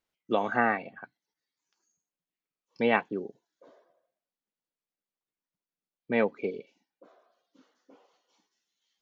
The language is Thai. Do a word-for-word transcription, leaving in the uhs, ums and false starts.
ร้องไห้ครับไม่อยากอยู่ไม่โอเค